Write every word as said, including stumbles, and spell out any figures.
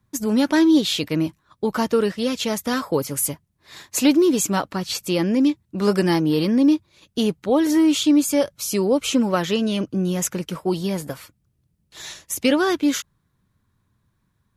с двумя помещиками, у которых я часто охотился, с людьми весьма почтенными, благонамеренными и пользующимися всеобщим уважением нескольких уездов. Сперва опишу